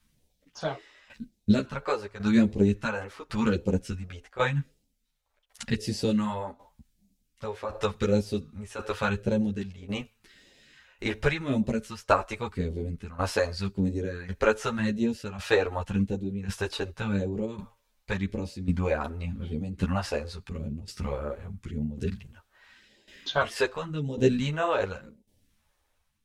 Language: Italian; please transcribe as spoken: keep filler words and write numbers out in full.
Sì. L'altra cosa che dobbiamo proiettare nel futuro è il prezzo di Bitcoin e ci sono, ho fatto per adesso, ho iniziato a fare tre modellini. Il primo è un prezzo statico che ovviamente non ha senso, come dire, il prezzo medio sarà fermo a trentaduemilasettecento euro per i prossimi due anni, ovviamente non ha senso, però il nostro è un primo modellino. Il Certo. secondo modellino è la-